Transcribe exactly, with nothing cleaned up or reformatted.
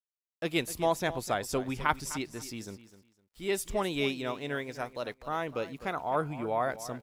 again, small sample size, so we have to see it this season. He is twenty-eight, you know, entering his athletic prime, but you kind of are who you are at some